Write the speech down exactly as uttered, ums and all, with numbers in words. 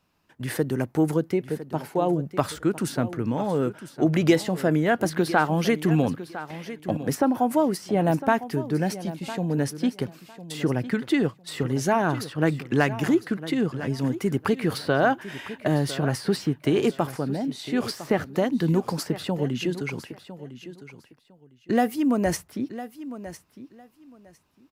Du fait de la pauvreté, peut-être parfois, ou parce que, tout simplement, euh, obligation familiale, parce que ça arrangeait tout le monde. Bon, mais ça me renvoie aussi à l'impact de l'institution monastique sur la culture, sur les arts, sur l'agriculture. Là, ils ont été des précurseurs euh, sur la société et parfois même sur certaines de nos conceptions religieuses d'aujourd'hui. La vie monastique,